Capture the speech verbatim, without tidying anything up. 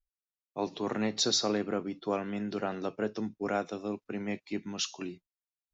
El torneig se celebra habitualment durant la pretemporada del primer equip masculí.